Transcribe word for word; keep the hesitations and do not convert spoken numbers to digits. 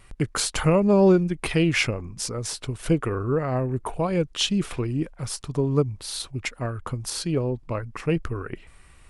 External indications as to figure are required chiefly as to the limbs, which are concealed by drapery.